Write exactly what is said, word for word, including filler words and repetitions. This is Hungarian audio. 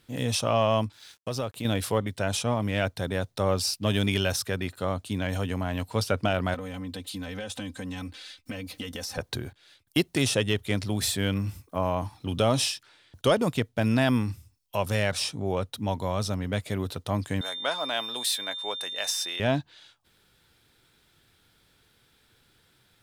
és a, az a kínai fordítása, ami elterjedt, az nagyon illeszkedik a kínai hagyományokhoz, tehát már-már olyan, mint egy kínai vers, nagyon könnyen megjegyezhető. Itt is egyébként Lu Xun a ludas. Tulajdonképpen nem a vers volt maga az, ami bekerült a tankönyvekbe, hanem Lu Xunnek volt egy esszéje,